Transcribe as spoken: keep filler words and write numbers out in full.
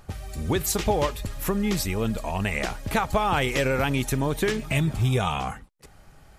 With support from New Zealand On Air. Ka pai e Rangi Tamotu, N P R.